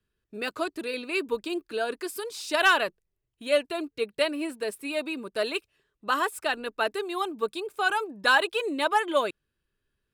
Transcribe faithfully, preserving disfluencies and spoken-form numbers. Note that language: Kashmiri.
مےٚ کھوٚت ریلوے بکنگ کلرک سنٛد شرارت ییٚلہ تٔمۍ ٹکٹن ہنٛز دٔستیٲبی متعلق بحث کرنہٕ پتہٕ میون بکنگ فارم دارِ كِنۍ نیبر لوے۔